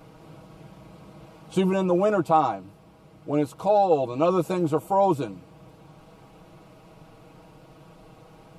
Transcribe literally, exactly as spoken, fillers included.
So even in the wintertime, when it's cold and other things are frozen,